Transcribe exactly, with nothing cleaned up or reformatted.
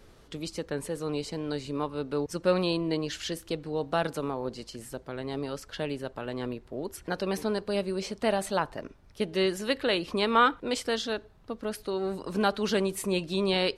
Oczywiście ten sezon jesienno-zimowy był zupełnie inny niż wszystkie. Było bardzo mało dzieci z zapaleniami oskrzeli, zapaleniami płuc. Natomiast one pojawiły się teraz latem. Kiedy zwykle ich nie ma, myślę, że po prostu w naturze nic nie ginie